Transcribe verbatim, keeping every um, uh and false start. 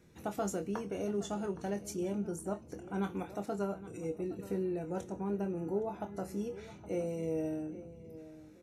محتفظة بيه بقاله شهر وثلاث ايام بالظبط. انا محتفظة في البرطمان ده من جوه، حاطة فيه